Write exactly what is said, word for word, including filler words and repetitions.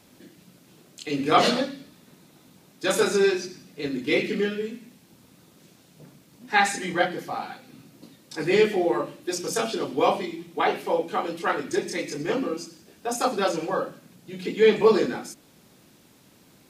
in government, just as it is in the gay community, has to be rectified. And therefore, this perception of wealthy white folk coming trying to dictate to members, that stuff doesn't work. You, can, you ain't bullying us.